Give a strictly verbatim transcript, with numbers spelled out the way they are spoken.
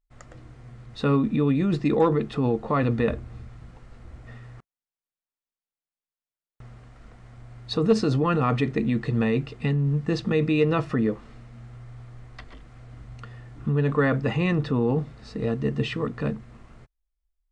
So you'll use the orbit tool quite a bit. So this is one object that you can make, and this may be enough for you. I'm going to grab the hand tool. See, I did the shortcut.